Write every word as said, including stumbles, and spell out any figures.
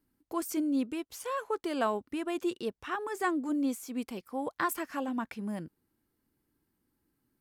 कचिन्नि बे फिसा हटेलाव बेबायदि एफा मोजां गुननि सिबिथाइखौ आसा खालामाखैमोन!